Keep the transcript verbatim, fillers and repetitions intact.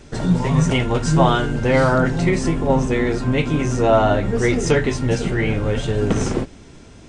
I think this game looks fun. There are two sequels. There's Mickey's uh, Great Circus Mystery, which is